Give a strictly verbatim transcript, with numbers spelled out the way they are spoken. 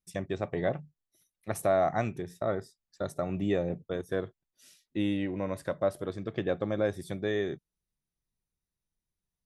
empieza a pegar, hasta antes, ¿sabes? O sea, hasta un día de- puede ser, y uno no es capaz, pero siento que ya tomé la decisión de,